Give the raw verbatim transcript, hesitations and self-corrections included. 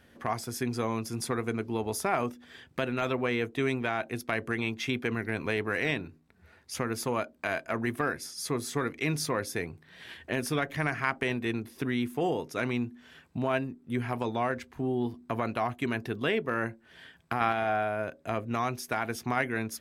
processing zones and sort of in the global south. But another way of doing that is by bringing cheap immigrant labor in, sort of so a, a reverse, so sort of insourcing. And so that kind of happened in three folds. I mean, one, you have a large pool of undocumented labor, uh, of non-status migrants